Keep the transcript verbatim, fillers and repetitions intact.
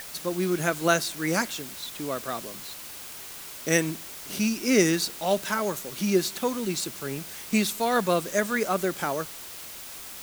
but we would have less reactions to our problems. And he is all-powerful. He is totally supreme. He is far above every other power.